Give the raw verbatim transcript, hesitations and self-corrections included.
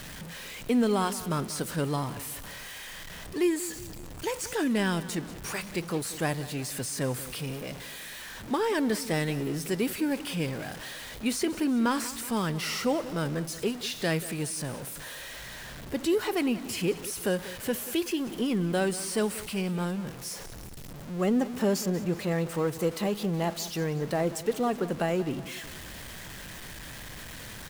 in the last months of her life. Liz, let's go now to practical strategies for self-care. My understanding is that if you're a carer, you simply must find short moments each day for yourself. But do you have any tips for, for fitting in those self-care moments? When the person that you're caring for, if they're taking naps during the day, it's a bit like with a baby.